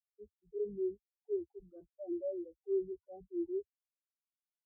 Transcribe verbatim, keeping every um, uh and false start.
bwo mu bwoko bwa Sandal yakoze kandi ngo